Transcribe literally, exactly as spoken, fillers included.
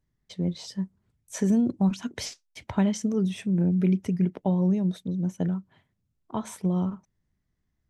alışverişi. Sizin ortak bir şey paylaştığınızı düşünmüyorum. Birlikte gülüp ağlıyor musunuz mesela? Asla.